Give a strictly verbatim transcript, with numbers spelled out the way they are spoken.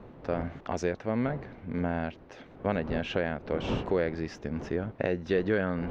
azért van meg, mert van egy ilyen sajátos koexisztencia. Egy, egy olyan